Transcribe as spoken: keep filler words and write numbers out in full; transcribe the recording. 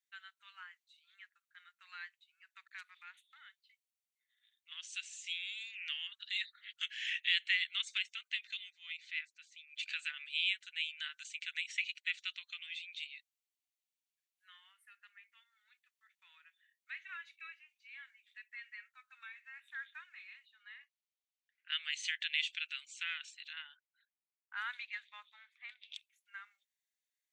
Tocando atoladinha, tocando atoladinha, tocava bastante. Nossa, sim, nossa, é até, nossa, faz tanto tempo que eu não vou em festa assim de casamento, nem nada assim, que eu nem sei o que que deve estar tocando hoje em dia. Nossa, eu também tô muito por fora. Mas eu acho que hoje em dia, amigo, dependendo, toca mais é sertanejo, né? Ah, mas sertanejo pra dançar, será? Ah, amigas botam uns remix na música.